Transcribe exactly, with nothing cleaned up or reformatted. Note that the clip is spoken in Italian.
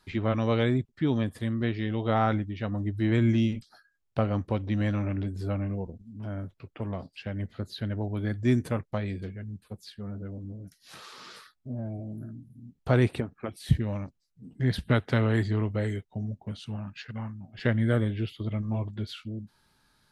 ci fanno pagare di più, mentre invece i locali, diciamo, chi vive lì paga un po' di meno nelle zone loro. Eh, tutto là, c'è l'inflazione proprio de- dentro al paese, c'è l'inflazione secondo me. Eh, parecchia inflazione rispetto ai paesi europei che comunque insomma non ce l'hanno. Cioè in Italia è giusto tra nord e sud.